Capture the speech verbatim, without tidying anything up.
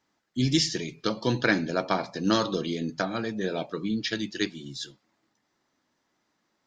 Il distretto comprende la parte nord-orientale della provincia di Treviso.